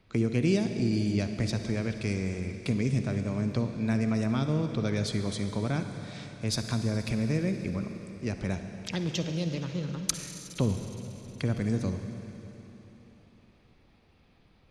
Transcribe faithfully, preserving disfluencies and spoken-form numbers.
que yo quería y a expensas estoy a ver qué, qué me dicen. También de momento nadie me ha llamado, todavía sigo sin cobrar esas cantidades que me deben y bueno, y a esperar. Hay mucho pendiente, imagino, ¿no? Todo, queda pendiente todo.